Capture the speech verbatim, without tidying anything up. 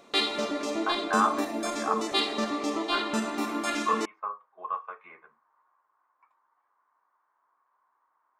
Ein Name ist für die amtliche Besitzungen nicht überliefert oder vergeben.